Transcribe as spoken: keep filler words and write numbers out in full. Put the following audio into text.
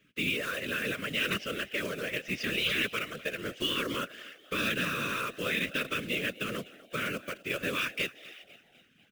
actividades. Las de la mañana son las que, bueno, ejercicio libre para mantenerme en forma, para poder estar también a tono para los partidos de básquet.